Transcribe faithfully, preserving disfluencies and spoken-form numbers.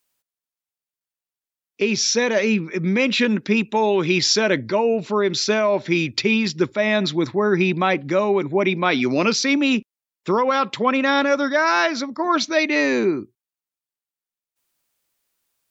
He said he mentioned people. He set a goal for himself. He teased the fans with where he might go and what he might. You want to see me throw out twenty-nine other guys? Of course they do.